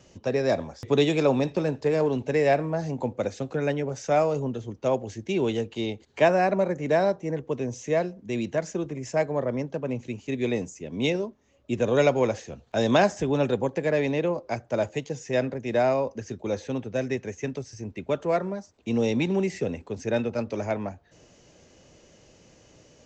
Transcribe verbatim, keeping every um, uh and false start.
voluntaria de armas. Por ello que el aumento de la entrega voluntaria de armas en comparación con el año pasado es un resultado positivo, ya que cada arma retirada tiene el potencial de evitar ser utilizada como herramienta para infligir violencia, miedo y terror a la población. Además, según el reporte Carabineros, hasta la fecha se han retirado de circulación un total de trescientas sesenta y cuatro armas y nueve mil municiones, considerando tanto las armas